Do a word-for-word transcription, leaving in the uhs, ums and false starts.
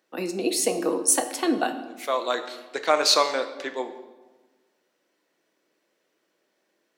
his new single, September. It felt like the kind of song that people